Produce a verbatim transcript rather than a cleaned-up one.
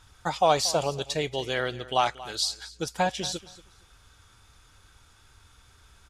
or how I sat on the table there in the blackness, with patches of